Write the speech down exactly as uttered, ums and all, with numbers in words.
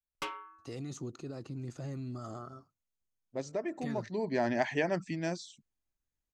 تاني اسود كده اكني فاهم آه، بس ده بيكون كده. مطلوب يعني، احيانا في ناس